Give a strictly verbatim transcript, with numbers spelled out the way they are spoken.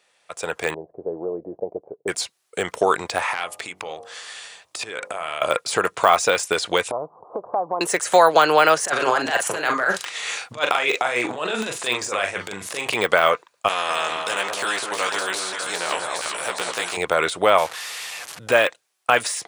thoughts and opinions, because I really do think it's it's important to have people to uh, sort of process this with us. six five one, six four one, one oh seven one, that's the number. But I, I, one of the things that I have been thinking about, um, and I'm curious what others, you know, have been thinking about as well, that I've